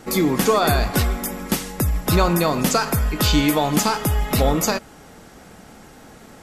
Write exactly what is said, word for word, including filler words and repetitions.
九转娘娘寨，开旺菜，旺菜。